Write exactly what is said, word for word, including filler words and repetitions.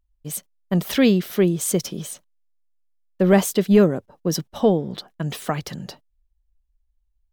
and three free cities. The rest of Europe was appalled and frightened.